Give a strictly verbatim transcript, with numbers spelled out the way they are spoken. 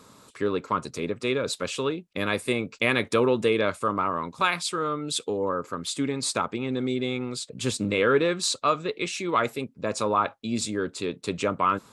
purely quantitative data, especially. And I think anecdotal data from our own classrooms or from students stopping into meetings, just narratives of the issue, I think that's a lot easier to, to jump on.